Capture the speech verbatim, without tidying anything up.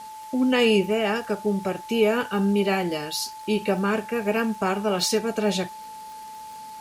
Una idea que compartia amb Miralles i que marca gran part de la seva trajectòria.